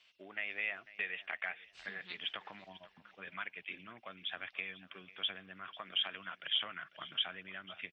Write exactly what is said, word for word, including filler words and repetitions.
una idea de destacar. Es decir, esto es como de marketing, ¿no? Cuando sabes que un producto se vende más cuando sale una persona, cuando sale mirando hacia